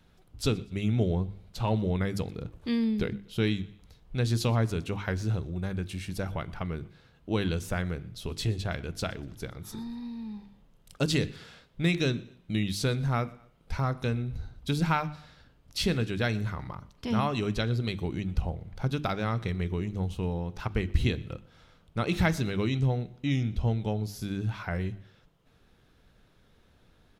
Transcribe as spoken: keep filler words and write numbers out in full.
正名模、超模那种的，嗯，对，所以那些受害者就还是很无奈的继续在还他们为了 Simon 所欠下来的债务，这样子。嗯，而且那个女生她她跟就是她欠了九家银行嘛，然后有一家就是美国运通，她就打电话给美国运通说她被骗了。然后一开始美国运通运通公司还